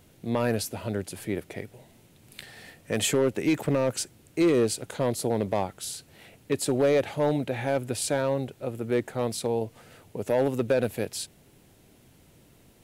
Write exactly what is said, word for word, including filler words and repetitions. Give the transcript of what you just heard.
minus the hundreds of feet of cable. In short, the Equinox is a console in a box. It's a way at home to have the sound of the big console with all of the benefits